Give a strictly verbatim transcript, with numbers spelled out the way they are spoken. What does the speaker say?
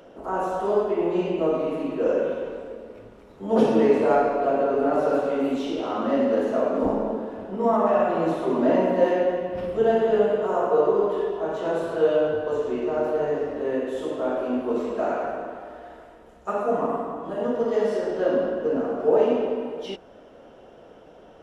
Ați tot primit notificări. Nu știu exact dacă dumneavoastră ați primit și amende sau nu. Nu aveam instrumente până când a apărut această posibilitate de supraimpozitare. Acum, noi nu putem să dăm înapoi, ci